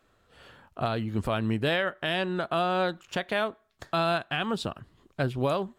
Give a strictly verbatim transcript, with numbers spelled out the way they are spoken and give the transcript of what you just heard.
Uh, you can find me there, and uh, check out uh, Amazon as well.